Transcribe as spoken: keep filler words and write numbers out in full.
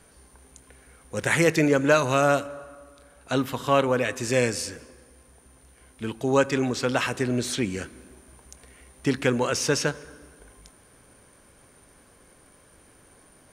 وتحية يملأها الفخار والاعتزاز للقوات المسلحة المصرية، تلك المؤسسة